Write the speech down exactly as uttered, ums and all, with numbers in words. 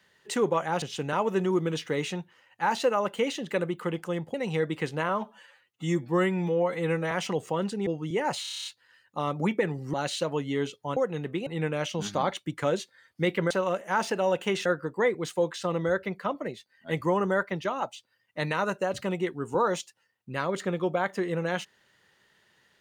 Too about assets. So now with the new administration, asset allocation is going to be critically important here, because now do you bring more international funds? And well, yes, um, we've been last several years on important in the beginning international mm-hmm. stocks, because make America, asset allocation great was focused on American companies right. and growing American jobs. And now that that's going to get reversed, now it's going to go back to international.